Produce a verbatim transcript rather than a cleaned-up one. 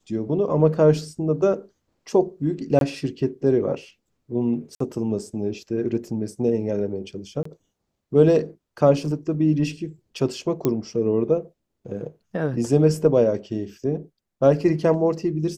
diyor bunu ama karşısında da çok büyük ilaç şirketleri var. Bunun satılmasını, işte üretilmesini engellemeye çalışan. Böyle karşılıklı bir ilişki, çatışma kurmuşlar orada. Ee, Evet. izlemesi de bayağı keyifli. Belki Rick and Morty'yi bilirsin.